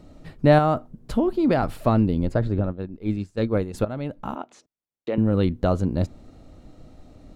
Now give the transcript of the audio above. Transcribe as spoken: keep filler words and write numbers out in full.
Now, talking about funding, it's actually kind of an easy segue, this one. I mean, arts generally doesn't necessarily